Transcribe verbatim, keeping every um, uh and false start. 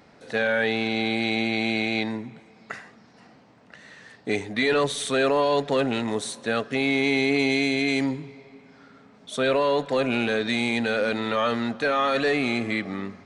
اهدنا الصراط المستقيم صراط الذين أنعمت عليهم